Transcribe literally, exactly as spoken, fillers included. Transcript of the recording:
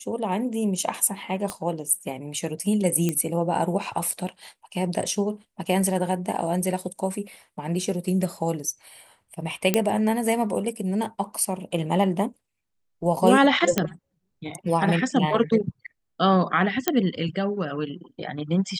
شغل عندي مش احسن حاجه خالص، يعني مش روتين لذيذ اللي هو بقى اروح افطر بعد كده ابدا شغل بعد كده انزل اتغدى او انزل اخد كوفي. ما عنديش الروتين ده خالص. فمحتاجه بقى ان انا زي ما بقولك ان انا اكسر الملل ده واغير وعلى حسب، يعني على واعمل حسب يعني. برضو. اه على حسب ال- الجو او ال... يعني اللي انت